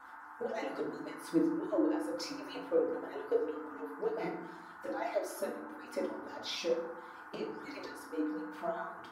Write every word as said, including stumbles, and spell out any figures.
When I look at Moments with Mo as a T V program, and I look at the number of women that I have celebrated on that show, it really does make me proud.